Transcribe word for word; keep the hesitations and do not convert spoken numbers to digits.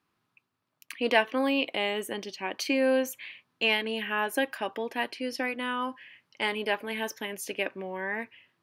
He definitely is into tattoos, and he has a couple tattoos right now, and he definitely has plans to get more.